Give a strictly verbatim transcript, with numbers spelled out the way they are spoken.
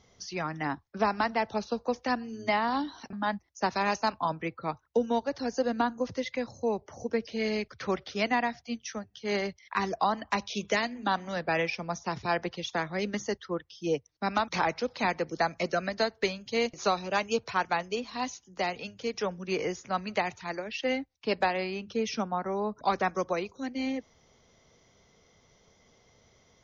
یا نه؟ و من در پاسخ گفتم نه، من سفر هستم آمریکا. اون موقع تازه به من گفتش که خب خوبه که ترکیه نرفتین، چون که الان اکیداً ممنوعه برای شما سفر به کشورهایی مثل ترکیه. و من تعجب کرده بودم. ادامه داد به این که ظاهراً یه پرونده‌ای هست در این که جمهوری اسلامی در تلاشه که برای این که شما رو آدمربایی کنه.